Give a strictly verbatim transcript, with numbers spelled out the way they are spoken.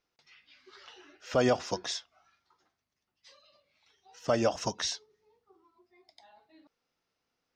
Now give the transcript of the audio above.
Firefox. Firefox.